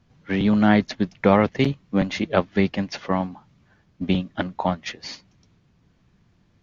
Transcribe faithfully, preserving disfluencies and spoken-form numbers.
Reunites with Dorothy when she awakens from being unconscious.